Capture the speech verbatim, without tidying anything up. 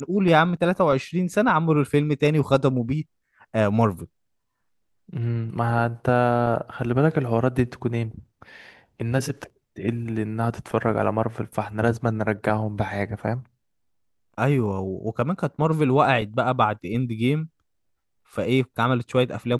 نقول يا عم ثلاثة وعشرين سنة عملوا الفيلم تاني وختموا بيه آه مارفل. مم، ما انت خلي بالك الحوارات دي تكون ايه، الناس بتقل انها تتفرج على مارفل، فاحنا لازم نرجعهم بحاجة، فاهم؟ ايوه و- وكمان كانت مارفل وقعت بقى بعد اند جيم، فايه عملت شوية افلام